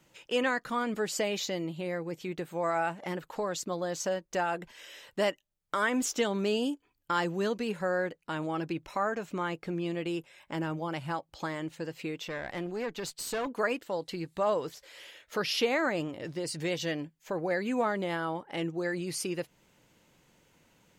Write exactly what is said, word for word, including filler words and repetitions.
In our conversation here with you, Devorah, and of course, Melissa, Doug, that I'm still me. I will be heard. I want to be part of my community, and I want to help plan for the future. And we are just so grateful to you both for sharing this vision for where you are now and where you see the